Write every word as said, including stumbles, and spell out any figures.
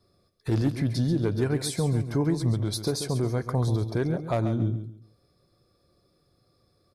Elle étudie la direction du tourisme de station de vacances d'hôtel à l'.